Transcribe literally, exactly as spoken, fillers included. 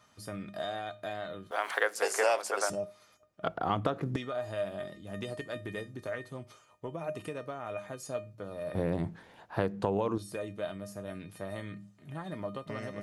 مثلا آه آه فاهم حاجات زي كده بالظبط مثلا. بالظبط اعتقد دي بقى ه... يعني دي هتبقى البدايات بتاعتهم، وبعد كده بقى على حسب آه، هيتطوروا ازاي بقى مثلا، فاهم؟ يعني الموضوع طبعا هيبقى